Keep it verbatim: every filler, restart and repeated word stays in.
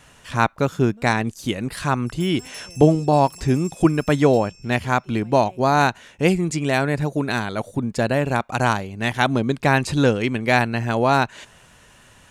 ครับก็คือการเขียนคำที่บ่งบอกถึงคุณประโยชน์นะครับหรือบอกว่าเอ๊ะจริงๆแล้วเนี่ยถ้าคุณอ่านแล้วคุณจะได้รับอะไรนะครับเหมือนเป็นการเฉลยเหมือนกันนะฮะว่า